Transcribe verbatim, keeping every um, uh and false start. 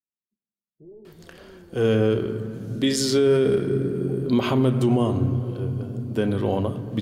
Biz Muhammed Duman denir ona.